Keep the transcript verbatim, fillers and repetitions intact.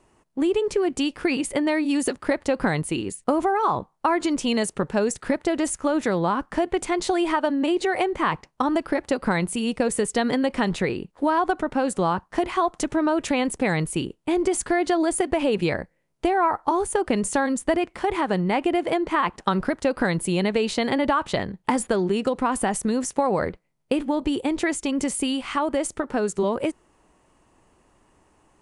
leading to a decrease in their use of cryptocurrencies. Overall, Argentina's proposed crypto disclosure law could potentially have a major impact on the cryptocurrency ecosystem in the country. While the proposed law could help to promote transparency and discourage illicit behavior, there are also concerns that it could have a negative impact on cryptocurrency innovation and adoption. As the legal process moves forward, it will be interesting to see how this proposed law is